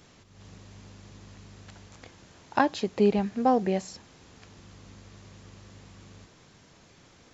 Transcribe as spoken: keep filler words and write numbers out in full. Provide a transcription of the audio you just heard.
а четыре балбес